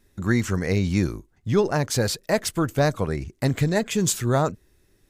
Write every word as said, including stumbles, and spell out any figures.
Degree from A U, you'll access expert faculty and connections throughout